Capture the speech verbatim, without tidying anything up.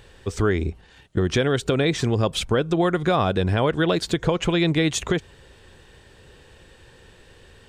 Three, your generous donation will help spread the word of God and how it relates to culturally engaged Christians.